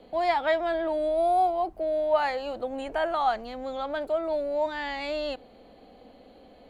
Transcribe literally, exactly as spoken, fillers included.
กูอยากให้มันรู้ว่ากูอยู่ตรงนี้ตลอดไงมึงแล้วมันก็รู้ไง